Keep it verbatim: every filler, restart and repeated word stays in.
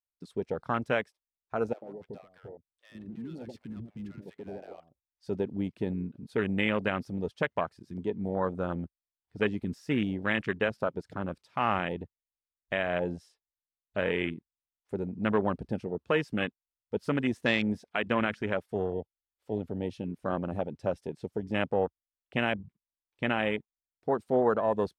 to switch our context. How does that work with Docker? And Nuno's actually been helping me try to figure that out so that we can sort of nail down some of those checkboxes and get more of them. Because as you can see, Rancher Desktop is kind of tied as a, for the number one potential replacement, but some of these things I don't actually have full full information from and I haven't tested. So for example, can I can I port forward all those